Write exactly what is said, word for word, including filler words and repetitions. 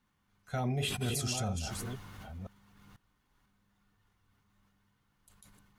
Kam nicht mehr zustande.